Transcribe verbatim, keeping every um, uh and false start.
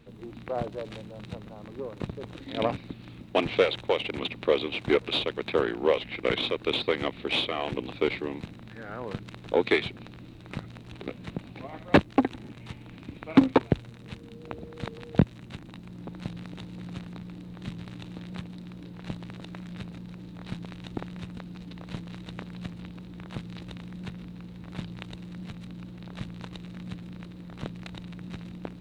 Hello? One fast question, Mister President. This will be up to Secretary Rusk. Should I set this thing up for sound in the fish room? Yeah, I would. Okay, sir.